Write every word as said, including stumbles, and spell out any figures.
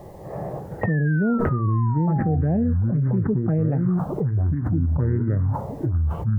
chorizo, mazo dal, and seafood paella.